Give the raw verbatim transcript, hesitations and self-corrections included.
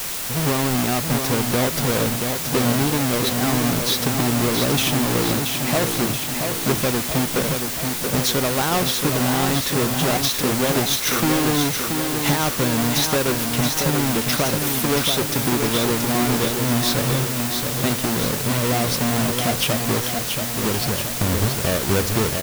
growing up into adulthood, then needing those elements to be relationally healthy with other people. And so it allows for the mind to adjust to what is truly happening instead of continuing to try to force it to be the right or wrong that we say. Thank you, Lord. And it allows the mind to catch up with what is there. Uh, that's good.